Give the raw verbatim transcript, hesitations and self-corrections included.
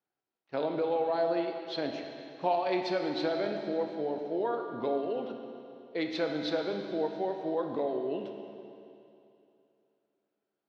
Tell them Bill O'Reilly sent you. Call eight seven seven, four four four, GOLD, eight seven seven, four four four, GOLD.